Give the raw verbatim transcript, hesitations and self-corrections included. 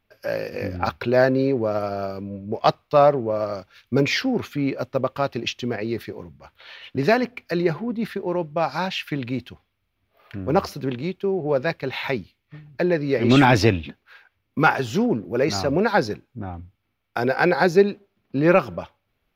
عقلاني ومؤطر ومنشور في الطبقات الاجتماعية في أوروبا. لذلك اليهودي في أوروبا عاش في الجيتو، ونقصد بالجيتو هو ذاك الحي الذي يعيش منعزل، معزول وليس نعم. منعزل. نعم. أنا أنعزل لرغبة،